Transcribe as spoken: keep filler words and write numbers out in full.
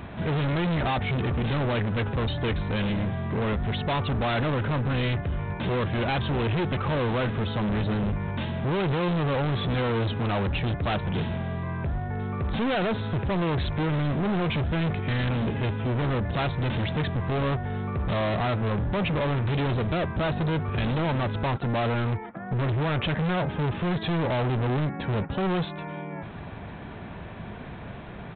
There's an amazing option if you don't like Vicpro sticks, and or if you're sponsored by another company, or if you absolutely hate the color red for some reason. Really, those are the only scenarios when I would choose Plastigen. So yeah, that's a fun little experiment. Let me know what you think, and if you've ever Plastidip your sticks before, uh, I have a bunch of other videos about Plastidip, and no, I'm not sponsored by them, but if you want to check them out, feel free to. I'll leave a link to a playlist